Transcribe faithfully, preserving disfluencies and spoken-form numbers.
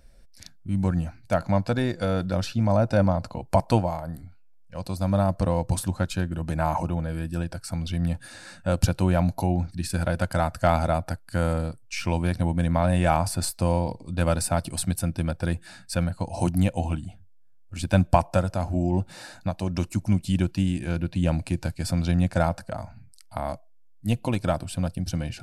Výborně. Tak, mám tady uh, další malé témátko. Patování. Jo, to znamená pro posluchače, kdo by náhodou nevěděli, tak samozřejmě uh, před tou jamkou, když se hraje ta krátká hra, tak uh, člověk, nebo minimálně já se sto devadesát osm centimetrů jsem jako hodně ohlý. Protože ten patr, ta hůl na to doťuknutí do té do té jamky, tak je samozřejmě krátká. A několikrát už jsem nad tím přemýšlel.